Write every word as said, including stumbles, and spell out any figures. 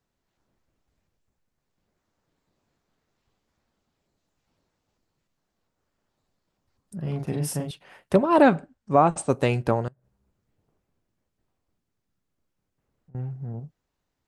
É interessante. Tem uma área vasta até então, né? Uhum.